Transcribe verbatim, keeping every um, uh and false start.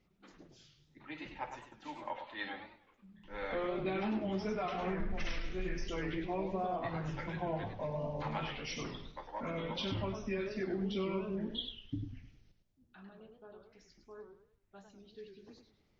Die Predigt hat sich bezogen auf den در اون موضوع در مورد مبارزه اسرائیلی ها و امریکا ها نوشته شد. چه خاصیتی اونجا بود؟ عملیات war doch das Volk, was sie nicht durch die Wüste